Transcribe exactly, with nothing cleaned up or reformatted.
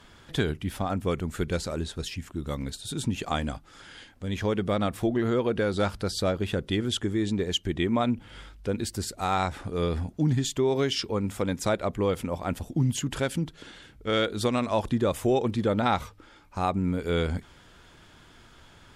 Die Verantwortung für das alles, was schiefgegangen ist. Das ist nicht einer. Wenn ich heute Bernhard Vogel höre, der sagt, das sei Richard Davis gewesen, der S P D-Mann, dann ist das A, äh, unhistorisch und von den Zeitabläufen auch einfach unzutreffend, äh, sondern auch die davor und die danach haben äh,